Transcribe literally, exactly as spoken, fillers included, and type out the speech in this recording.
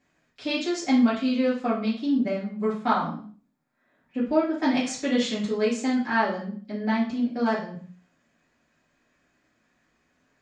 Cages and material for making them were found. Report of an expedition to Laysan Island in nineteen eleven.